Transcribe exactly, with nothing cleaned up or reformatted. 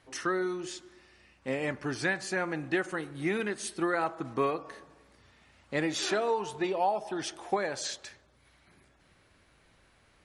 truths and presents them in different units throughout the book. And it shows the author's quest